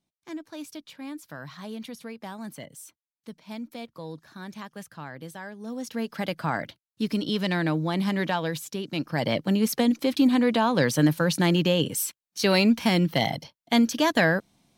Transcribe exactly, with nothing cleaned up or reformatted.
and a place to transfer high-interest rate balances. The PenFed Gold Contactless Card is our lowest-rate credit card. You can even earn a one hundred dollars statement credit when you spend fifteen hundred dollars in the first ninety days. Join PenFed, and together,